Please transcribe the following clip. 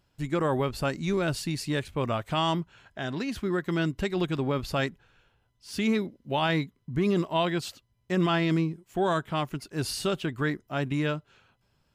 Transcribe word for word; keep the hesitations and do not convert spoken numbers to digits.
If you go to our website, U S C C Expo dot com, at least we recommend take a look at the website, see why being in August in Miami for our conference is such a great idea.